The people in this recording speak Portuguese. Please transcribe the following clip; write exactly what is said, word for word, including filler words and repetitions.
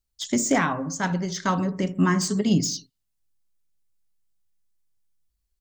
especial, sabe? Dedicar o meu tempo mais sobre isso.